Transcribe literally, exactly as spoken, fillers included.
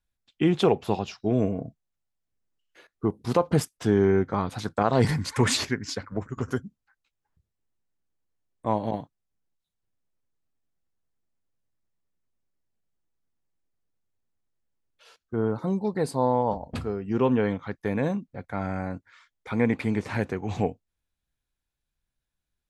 일절 없어가지고 그 부다페스트가 사실 나라 이름인지 도시 이름인지 잘 모르거든. 어, 어. 그 한국에서 그 유럽 여행을 갈 때는 약간 당연히 비행기 타야 되고